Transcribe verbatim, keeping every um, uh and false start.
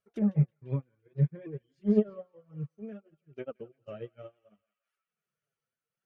느낌이 그거는 왜냐면은 이십 년 후면은 좀 내가 너무 나이가